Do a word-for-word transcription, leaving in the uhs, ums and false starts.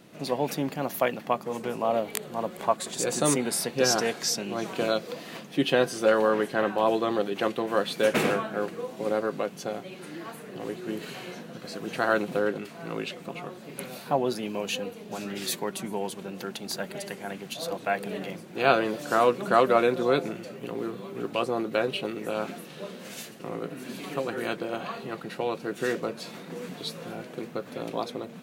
Was the whole team kind of fighting the puck a little bit? A lot of a lot of pucks just yeah, didn't some, seem to stick yeah, to sticks. And like uh, a few chances there where we kind of bobbled them or they jumped over our stick or, or whatever. But uh, you know, we, we, like I said, we try hard in the third and you know, we just fell short. How was the emotion when you scored two goals within thirteen seconds to kind of get yourself back in the game? Yeah, I mean, the crowd crowd got into it, and you know we were, we were buzzing on the bench, and uh, you know, it felt like we had uh, you know control of the third period, but just uh, couldn't put uh, the last one in.